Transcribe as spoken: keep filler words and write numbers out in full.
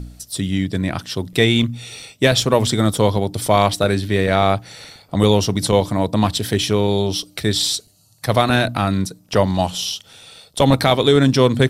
to you than the actual game. Yes, we're obviously going to talk about the farce that is V A R, and we'll also be talking about the match officials, Chris Kavanagh and John Moss. Dominic Calvert-Lewin and Jordan Pickford